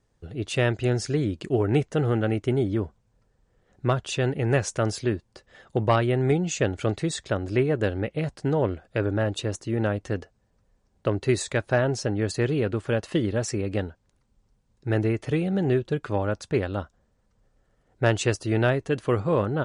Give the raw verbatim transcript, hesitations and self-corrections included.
i Champions League år nittonhundranittionio. Matchen är nästan slut och Bayern München från Tyskland leder med ett noll över Manchester United. De tyska fansen gör sig redo för att fira segern. Men det är tre minuter kvar att spela. Manchester United får hörna